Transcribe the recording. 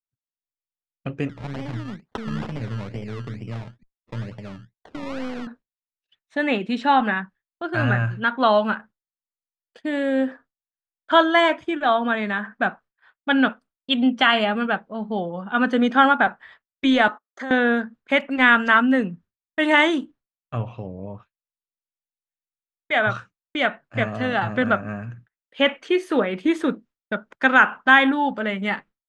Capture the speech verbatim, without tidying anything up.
มันเป็นอะไรทำมันเสนอเป็นหัวเทหรือเป็นติ๊กยอเป็นอะไรทยองคือเสน่ห์ที่ชอบนะ ก็คือ่าอเหมือนนักร้องอ่ะ คือท่อนแรกที่ร้องมาเลยนะแบบมันแบบอินใจอ่ะมันแบบโอ้โหอ่ะมันจะมีท่อนว่าแบบเปรียบเธอเพชรงามน้ำหนึ่งเป็นไงโอ้โหเปรียบแบบเปรียบเปอ่ารียบเธออ่ะอ่าเป็นแบบอ่าอ่าเพชรที่สวยที่สุดแบบกรัตได้รูปอะไรเงี้ย